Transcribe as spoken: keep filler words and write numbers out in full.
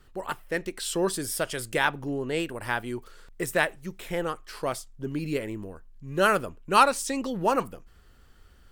more authentic sources such as Gabagool and eight, what have you, is that you cannot trust the media anymore. None of them. Not a single one of them.